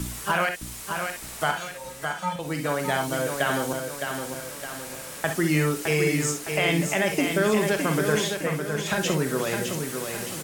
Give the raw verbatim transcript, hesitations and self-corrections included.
How do I, how do I, probably going down the, down the road, down the road, down the road. And for you is, and, and I think they're a little different, but they're, but they're potentially related.